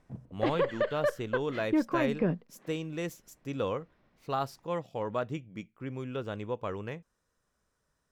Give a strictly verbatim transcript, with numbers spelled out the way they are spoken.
মই দুটা চেলো lifestyle stainless ষ্টীলৰ ফ্লাস্কৰ সৰ্বাধিক বিক্ৰী মূল্য জানিব পাৰোনে?